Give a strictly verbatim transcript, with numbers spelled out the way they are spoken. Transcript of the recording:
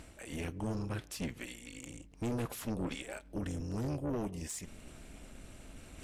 ya Gomba T V ninakufungulia ulimwengu wa ujasiri.